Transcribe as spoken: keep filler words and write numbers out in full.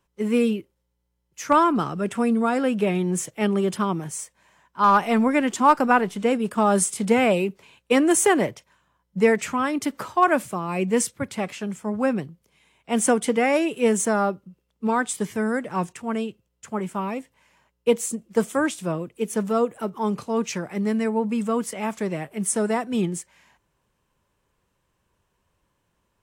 the trauma between Riley Gaines and Leah Thomas. Uh, and we're going to talk about it today because today in the Senate, they're trying to codify this protection for women. And so today is uh, March the third of twenty twenty-five. It's the first vote. It's a vote on cloture, and then there will be votes after that. And so that means